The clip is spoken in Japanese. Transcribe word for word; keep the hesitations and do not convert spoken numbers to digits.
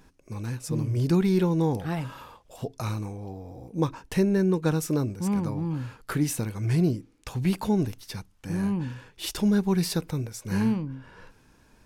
のねその緑色の、うんはいあのまあ、天然のガラスなんですけど、うんうん、クリスタルが目に飛び込んできちゃって、うん、一目惚れしちゃったんですね、うん